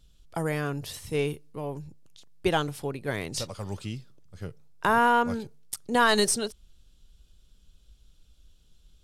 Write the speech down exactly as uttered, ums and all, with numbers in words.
around thirty, well, a bit under forty grand. Is that like a rookie? Like a, um, like no, and it's not.